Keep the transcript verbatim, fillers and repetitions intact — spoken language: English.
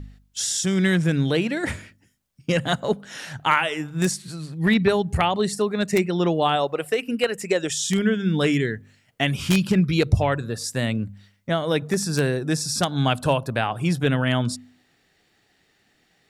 sooner than later. You know, I this rebuild probably still going to take a little while, but if they can get it together sooner than later and he can be a part of this thing, you know, like this is a this is something I've talked about. He's been around